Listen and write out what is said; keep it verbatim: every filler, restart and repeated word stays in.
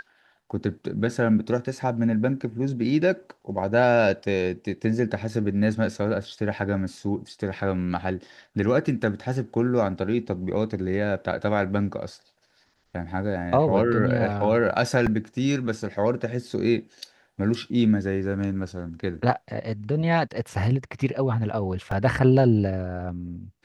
كنت بت... مثلا بتروح تسحب من البنك فلوس بإيدك، وبعدها ت... ت... تنزل تحاسب الناس، مثلا سواء تشتري حاجة من السوق، تشتري حاجة من محل. دلوقتي انت بتحاسب كله عن طريق التطبيقات اللي هي بتاع تبع البنك اصلا. يعني حاجة، يعني اه بقى الحوار الدنيا. الحوار اسهل بكتير، بس الحوار تحسه ايه، ملوش قيمة زي زمان مثلا كده. لا الدنيا اتسهلت كتير قوي عن الاول، فده خلى ال-